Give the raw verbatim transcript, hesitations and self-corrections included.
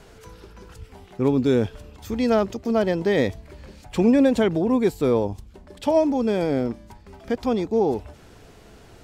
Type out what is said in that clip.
여러분들 수리남 뚜꾸나리인데 종류는 잘 모르겠어요. 처음 보는 패턴이고